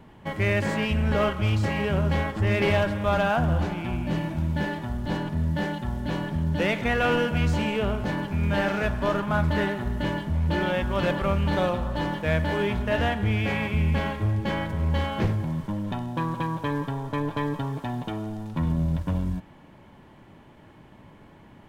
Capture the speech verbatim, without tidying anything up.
Que sin los vicios serías para mí, de que los vicios me reformaste, luego de pronto te fuiste de mí.